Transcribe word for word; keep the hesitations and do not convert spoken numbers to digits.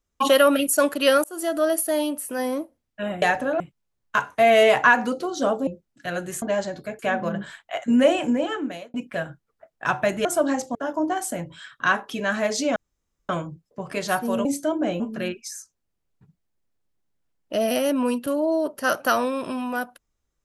Geralmente são crianças e adolescentes, né? É, psiquiatra, a- é, adulto ou jovem. Ela disse a gente o que é que é agora. Uhum. É, nem, nem a médica, a pediatra soube responder o que está acontecendo aqui na região, porque já foram Sim. isso também, três. É muito. Tá, tá um- uma